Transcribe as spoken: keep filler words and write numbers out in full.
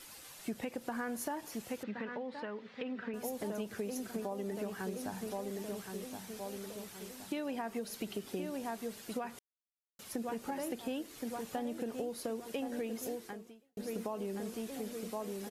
If you pick up the handset, you, pick up you the can handset, also increase also and decrease increase the volume of your handset. Volume of your handset. Volume of your handset. Here we have your speaker key. Here we have your speaker. To activate, simply press the key. Then you can also increase and decrease the volume and decrease the volume.